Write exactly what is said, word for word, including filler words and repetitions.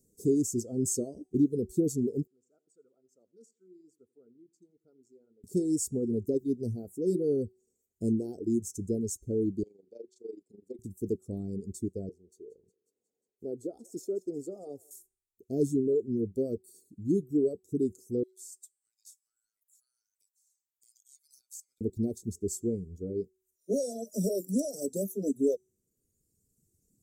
case is unsolved. It even appears in an infamous episode of Unsolved Mysteries before a new team comes in on the case more than a decade and a half later, and that leads to Dennis Perry being eventually convicted for the crime in two thousand two. Now, Josh, to start things off, as you note in your book, you grew up pretty close to the connection to the Swains, right? Well, uh, yeah, I definitely grew up